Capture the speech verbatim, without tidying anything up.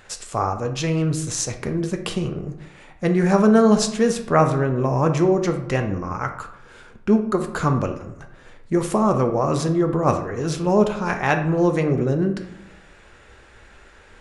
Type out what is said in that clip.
father James the Second the King, and you have an illustrious brother-in-law, George of Denmark, Duke of Cumberland. Your father was, and your brother is, Lord High Admiral of England,